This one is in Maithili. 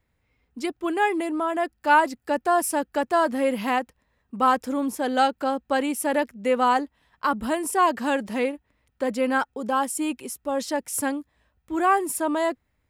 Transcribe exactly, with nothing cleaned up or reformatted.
जे पुनर्निर्माणक काज कतयसँ कतय धरि होयत, बाथरूमसँ लऽ कऽ परिसरक देवाल आ भनसाघर धरि, तँ जेना उदासीक स्पर्शक सङ्ग पुरान समयक